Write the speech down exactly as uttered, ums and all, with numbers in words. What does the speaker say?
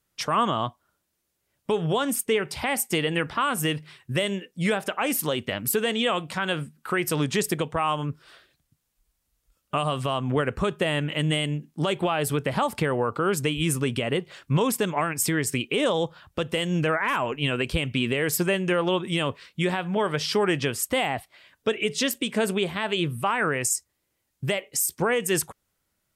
trauma. But once they're tested and they're positive, then you have to isolate them. So then, you know, it kind of creates a logistical problem of um, where to put them. And then likewise with the healthcare workers, they easily get it. Most of them aren't seriously ill, but then they're out, you know, they can't be there. So then they're a little, you know, you have more of a shortage of staff, but it's just because we have a virus that spreads as